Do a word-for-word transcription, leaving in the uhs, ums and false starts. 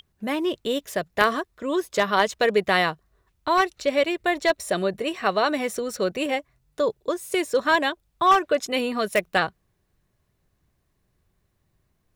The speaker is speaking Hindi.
मैंने एक सप्ताह क्रूज़ जहाज पर बिताया और चेहरे पर जब समुद्री हवा महसूस होती है तो उससे सुहाना और कुछ नहीं हो सकता।